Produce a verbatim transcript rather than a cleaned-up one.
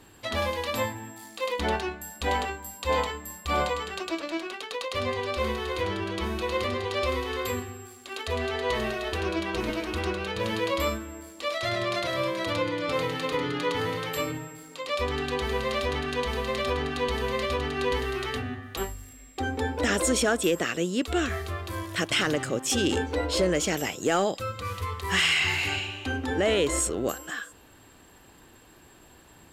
打字小姐打了一半，她叹了口气，伸了下懒腰，唉，累死我了。